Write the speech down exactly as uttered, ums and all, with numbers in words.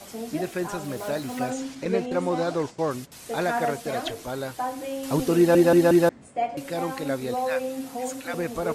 y defensas metálicas en el tramo de Adolfhorn a la carretera Chapala. Autoridades indicaron que la vialidad es clave para